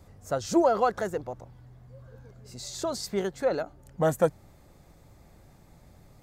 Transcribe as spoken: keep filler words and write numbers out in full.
Ça joue un rôle très important. C'est chose spirituelle. Hein? Bah,